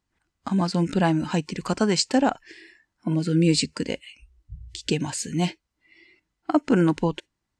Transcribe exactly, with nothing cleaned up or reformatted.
Amazon プライム入ってる方でしたら、Amazon Music で聴けますね。Apple のポート